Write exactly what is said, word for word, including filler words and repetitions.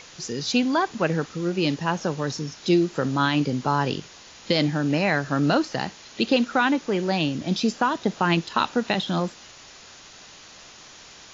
She loved what her Peruvian Paso horses do for mind and body. Then her mare, Hermosa, became chronically lame, and she sought to find top professionals